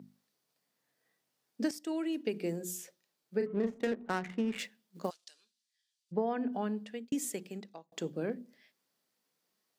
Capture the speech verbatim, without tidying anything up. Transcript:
The story begins with Mister Ashish Gautam, born on twenty-second October